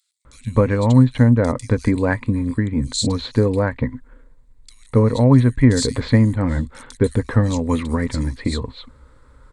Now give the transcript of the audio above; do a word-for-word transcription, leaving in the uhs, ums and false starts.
But it always turned out that the lacking ingredient was still lacking, though it always appeared at the same time that the Colonel was right on its heels.